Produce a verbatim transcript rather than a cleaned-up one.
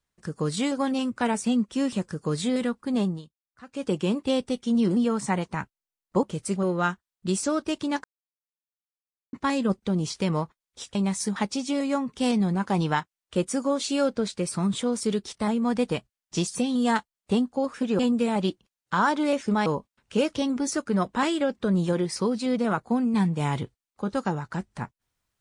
ごじゅうごねんからせんきゅうひゃくごじゅうろくねんにかけて限定的に運用された。母結合は理想的なパイロットにしても、機体 ナスはちじゅうよんケー の中には結合仕様として損傷する機体も出て、実戦や天候不良であり、アールエフ 前を経験不足のパイロットによる操縦では困難であることが分かった。